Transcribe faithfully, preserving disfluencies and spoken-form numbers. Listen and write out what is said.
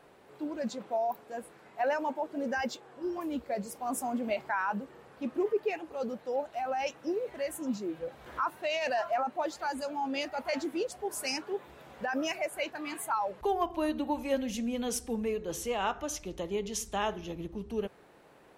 abertura de portas, ela é uma oportunidade única de expansão de mercado, que para o pequeno produtor ela é imprescindível. A feira ela pode trazer um aumento até de vinte por cento da minha receita mensal. Com o apoio do governo de Minas por meio da SEAPA, Secretaria de Estado de Agricultura,